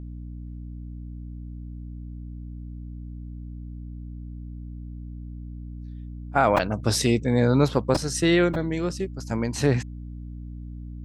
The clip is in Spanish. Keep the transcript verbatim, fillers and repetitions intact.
Ah, bueno, pues sí, teniendo unos papás así, un amigo así, pues también se,